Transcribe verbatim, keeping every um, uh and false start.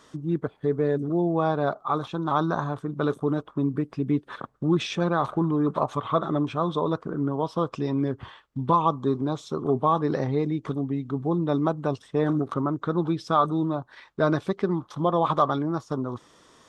نجيب حبال وورق علشان نعلقها في البلكونات من بيت لبيت، والشارع كله يبقى فرحان. انا مش عاوز اقول لك ان وصلت لان بعض الناس وبعض الاهالي كانوا بيجيبوا لنا الماده الخام، وكمان كانوا بيساعدونا. لا انا فاكر في مره واحده عمل لنا سندوتش